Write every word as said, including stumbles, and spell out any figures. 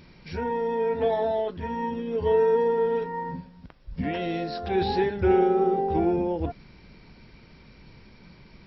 Je l'endure, puisque c'est le